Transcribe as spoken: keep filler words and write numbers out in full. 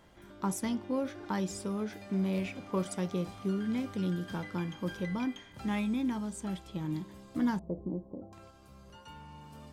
Ասենք, որ այսօր մեր փորձագետ հյուրն է կլինիկական հոգեբան Նարինե Նավասարդյանը: Մնացեք մեզ հետ: